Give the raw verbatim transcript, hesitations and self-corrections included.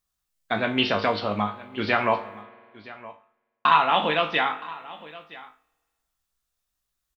刚才咪小轿车嘛，就这样咯，就这样咯。啊，然后回到家，啊，然后回到家。